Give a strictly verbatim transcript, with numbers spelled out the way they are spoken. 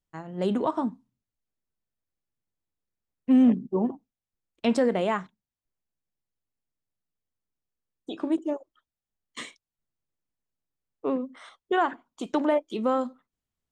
À, lấy đũa không? Ừ, đúng. Em chơi cái đấy à? Chị không biết chơi. Ừ. Tức là chị tung lên chị vơ.